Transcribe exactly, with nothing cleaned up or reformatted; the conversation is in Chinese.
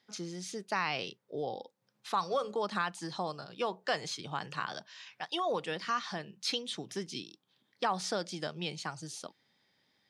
其实是在我访问过他之后呢，又更喜欢他了。因为我觉得他很清楚自己要设计的面向是什么。